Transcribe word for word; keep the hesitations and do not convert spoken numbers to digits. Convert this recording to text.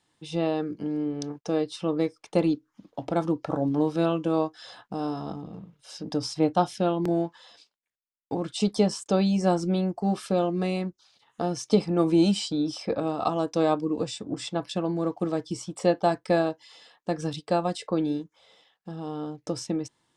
že mm, to je člověk, který opravdu promluvil do, uh, do světa filmu. Určitě stojí za zmínku filmy uh, z těch novějších, uh, ale to já budu už, už na přelomu roku dva tisíce, tak, uh, tak Zaříkávač koní. Uh, to si myslím,